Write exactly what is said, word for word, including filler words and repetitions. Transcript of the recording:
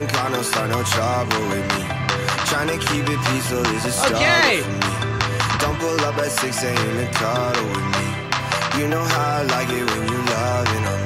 Trying to start no trouble with me. Trying to keep it peaceful is a struggle okay. for me. Don't pull up at six a m and cuddle with me. You know how I like it when you loving on me.